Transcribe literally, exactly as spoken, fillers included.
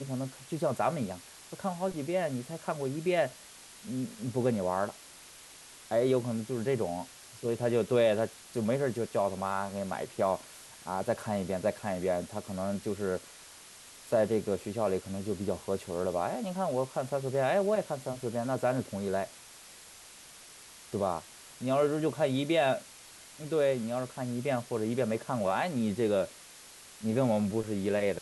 你可能就像咱们一样，看好几遍，你才看过一遍，你不跟你玩了，哎，有可能就是这种，所以他就对他就没事就叫他妈给买票，啊，再看一遍，再看一遍，他可能就是在这个学校里可能就比较合群了吧？哎，你看我看三四遍，哎，我也看三四遍，那咱是统一来，对吧？你要是就看一遍，对你要是看一遍或者一遍没看过，哎，你这个你跟我们不是一类的。